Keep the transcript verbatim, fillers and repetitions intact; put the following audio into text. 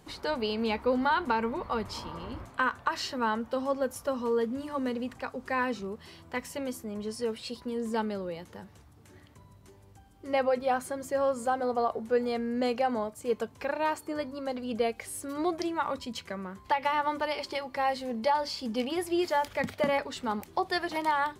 Už to vím, jakou má barvu očí. A až vám tohohle z toho ledního medvídka ukážu, tak si myslím, že si ho všichni zamilujete. Neboť já jsem si ho zamilovala úplně mega moc. Je to krásný lední medvídek s modrýma očičkama. Tak a já vám tady ještě ukážu další dvě zvířátka, které už mám otevřená.